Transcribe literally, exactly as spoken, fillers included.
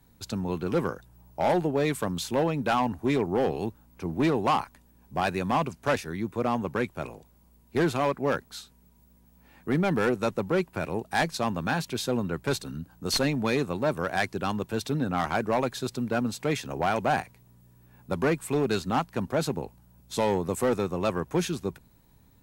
system will deliver, all the way from slowing down wheel roll to wheel lock by the amount of pressure you put on the brake pedal. Here's how it works. Remember that the brake pedal acts on the master cylinder piston the same way the lever acted on the piston in our hydraulic system demonstration a while back. The brake fluid is not compressible, so the further the lever pushes the